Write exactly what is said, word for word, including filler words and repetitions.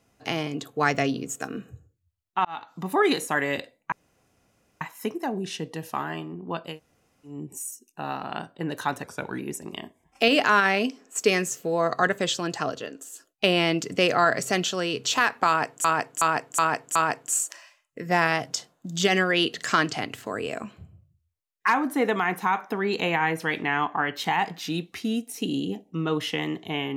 and why they use them. Uh, before we get started, I, I think that we should define what it means uh, in the context that we're using it. A I stands for artificial intelligence, and they are essentially chatbots bots, bots, bots, bots that generate content for you. I would say that my top three A Is right now are Chat G P T, Motion, and